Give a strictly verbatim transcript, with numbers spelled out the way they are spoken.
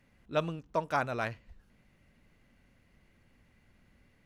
แล้วมึงต้องการอะไร